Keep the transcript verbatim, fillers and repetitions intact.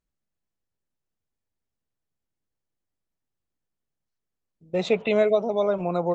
দেশের টিমের কথা বলে মনে